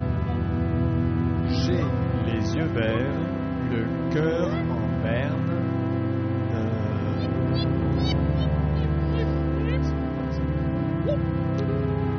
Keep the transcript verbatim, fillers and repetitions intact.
J'ai les yeux verts, le cœur en berne. Euh...